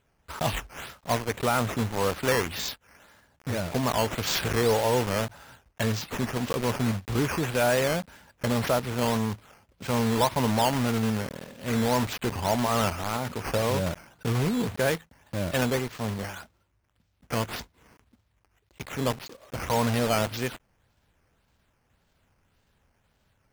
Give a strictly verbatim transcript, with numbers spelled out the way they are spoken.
als reclame zien voor vlees. Ja. Het komt me al verschil over. En ik vind soms ook wel van die brugjes rijden. En dan staat er zo'n zo'n lachende man met een enorm stuk ham aan een haak of zo. Ja. Zo, kijk. Ja. En dan denk ik van, ja, dat... Ik vind dat gewoon een heel raar gezicht.